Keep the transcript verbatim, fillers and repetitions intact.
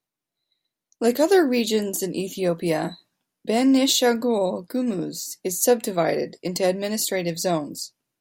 Like other regions in Ethiopia, Benishangul Gumuz is subdivided into administrative zones.